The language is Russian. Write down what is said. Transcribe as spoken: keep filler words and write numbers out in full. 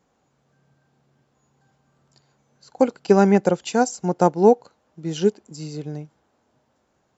сколько километров в час мотоблок бежит дизельный